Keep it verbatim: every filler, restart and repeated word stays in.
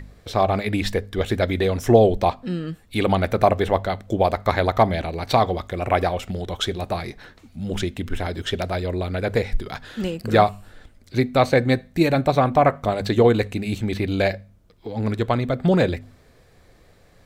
saadaan edistettyä sitä videon flowta mm. ilman, että tarvitsisi vaikka kuvata kahdella kameralla, että saako vaikka olla rajausmuutoksilla tai musiikkipysäytyksillä tai jollain näitä tehtyä. Niin, ja sitten taas se, että minä tiedän tasan tarkkaan, että se joillekin ihmisille, onko nyt jopa niin päin, että monelle